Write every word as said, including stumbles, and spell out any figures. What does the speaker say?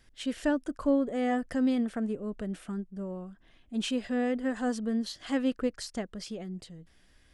She felt the cold air come in from the open front door, and she heard her husband's heavy quick step as he entered.